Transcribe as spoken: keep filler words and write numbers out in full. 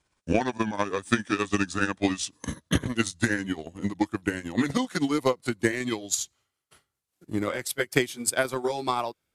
One of them, I, I think, as an example, is is Daniel in the book of Daniel. I mean, who can live up to Daniel's, you know, expectations as a role model?